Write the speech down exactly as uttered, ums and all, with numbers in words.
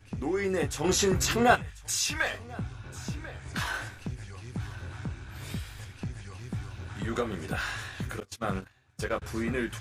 노인의 정신 착란, 치매. 유감입니다. 그렇지만 제가 부인을